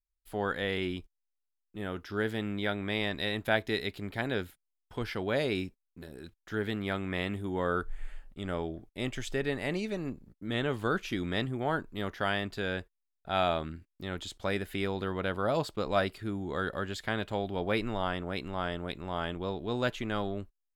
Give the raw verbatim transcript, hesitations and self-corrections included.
for a, you know, driven young man. In fact, it, it can kind of push away uh, driven young men who are, you know, interested in, and even men of virtue, men who aren't, you know, trying to, um, you know, just play the field or whatever else, but like who are, are just kind of told, well, wait in line, wait in line, wait in line. We'll, we'll let you know